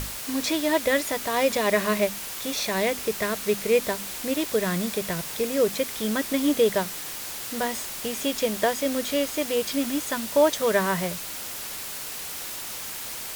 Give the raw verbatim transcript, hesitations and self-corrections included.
मुझे यह डर सताए जा रहा है कि शायद किताब विक्रेता मेरी पुरानी किताब के लिए उचित कीमत नहीं देगा। बस इसी चिंता से मुझे इसे बेचने में संकोच हो रहा है।